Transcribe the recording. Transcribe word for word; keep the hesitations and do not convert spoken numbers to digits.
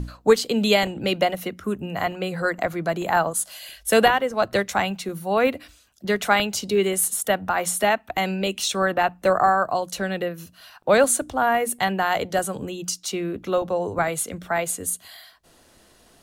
which in the end may benefit Putin and may hurt everybody else. So that is what they're trying to avoid. They're trying to do this step by step and make sure that there are alternative oil supplies and that it doesn't lead to global rise in prices.